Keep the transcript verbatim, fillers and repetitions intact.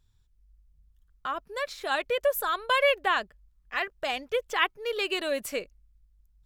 আপনার শার্টে তো সাম্বরের দাগ আর প্যান্টে চাটনি লেগে রয়েছে।